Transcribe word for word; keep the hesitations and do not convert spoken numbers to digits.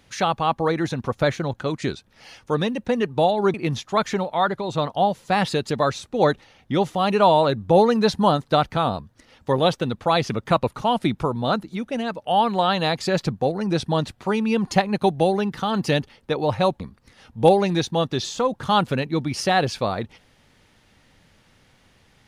shop operators, and professional coaches. From independent ball instructional articles on all facets of our sport, you'll find it all at bowling this month dot com. For less than the price of a cup of coffee per month, you can have online access to Bowling This Month's premium technical bowling content that will help you. Bowling This Month is so confident you'll be satisfied.